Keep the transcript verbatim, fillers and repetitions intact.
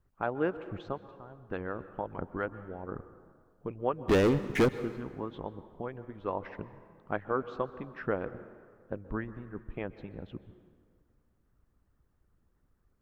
I lived for some time there upon my bread and water, when one day, just as it was on the point of exhaustion, I heard something tread, and breathing or panting as it